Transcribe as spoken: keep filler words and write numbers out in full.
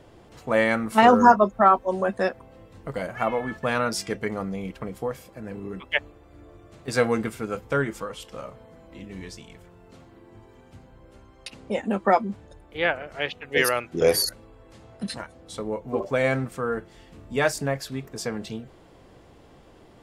plan for... I'll have a problem with it. Okay, how about we plan on skipping on the twenty-fourth, and then we would... Okay. Is everyone good for the thirty-first, though? New Year's Eve. Yeah, no problem. Yeah, I should be yes. around. Yes. Right, so we'll, we'll plan for, yes, next week, the seventeenth.